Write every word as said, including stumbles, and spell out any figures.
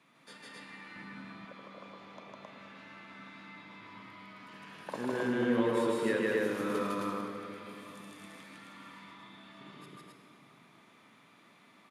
And then you also get uh,